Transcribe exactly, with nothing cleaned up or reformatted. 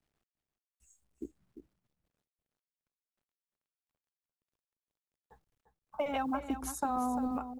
É uma ficção